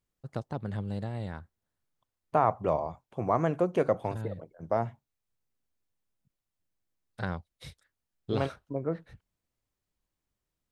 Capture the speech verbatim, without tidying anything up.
แล้วตับมันทำอะไรได้อ่ะตับเหรอผมว่ามันก็เกี่ยวกับของใช่เสียเหมือนกันปะอ้าวเหรอมันมันก็